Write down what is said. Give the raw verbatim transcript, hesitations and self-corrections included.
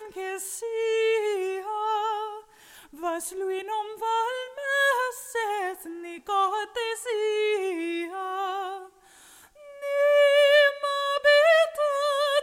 che sia, was lui non val messes ni cortesia.